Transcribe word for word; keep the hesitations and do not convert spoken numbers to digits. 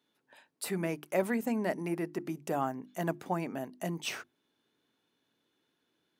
to make everything that needed to be done, an appointment, and tr-